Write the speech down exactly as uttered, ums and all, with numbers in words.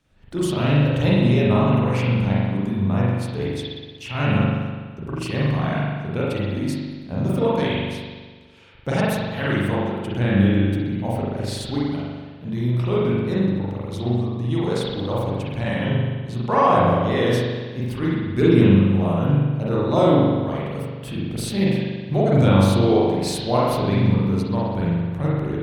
to sign a ten-year non-aggression pact with the United States, China, the British Empire, the Dutch Indies, and the Philippines. Perhaps Harry thought that Japan needed to be offered a sweetener, and he included in the proposal that the U S would offer Japan, as a bribe, I guess, a three billion dollars loan at a low rate of two percent. Morgenthau saw the swipes at England as not being appropriate,